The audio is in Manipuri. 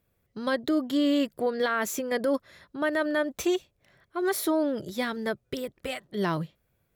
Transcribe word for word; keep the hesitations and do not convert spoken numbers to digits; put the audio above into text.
ꯃꯗꯨꯒꯤ ꯀꯣꯝꯂꯥꯁꯤꯡ ꯑꯗꯨ ꯃꯅꯝ ꯅꯝꯊꯤ ꯑꯃꯁꯨꯡ ꯌꯥꯝꯅ ꯄꯦꯠ ꯄꯦꯠ ꯂꯥꯎꯏ꯫